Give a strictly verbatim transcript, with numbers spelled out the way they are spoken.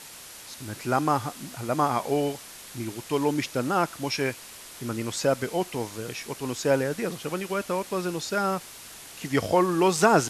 זאת אומרת, למה, למה האור, מהירותו לא משתנה, כמו שאם אני נוסע באוטו ויש אוטו נוסע לידי, אז עכשיו אני רואה את האוטו הזה נוסע כביכול לא זז